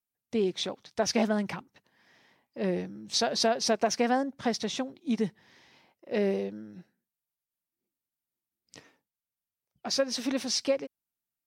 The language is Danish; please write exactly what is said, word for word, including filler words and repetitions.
Det er ikke sjovt. Der skal have været en kamp. Øhm, så, så, så der skal have været en præstation i det. Øhm, og så er det selvfølgelig forskelligt.